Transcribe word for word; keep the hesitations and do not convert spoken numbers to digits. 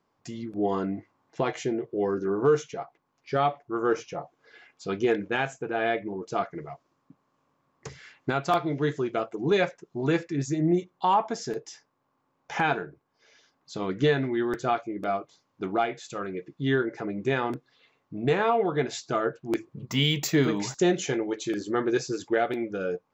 D one flexion or the reverse chop. Chop, reverse chop. So again, that's the diagonal we're talking about. Now talking briefly about the lift, lift is in the opposite pattern. So again, we were talking about the right starting at the ear and coming down. Now we're going to start with D two extension, which is, remember this is grabbing the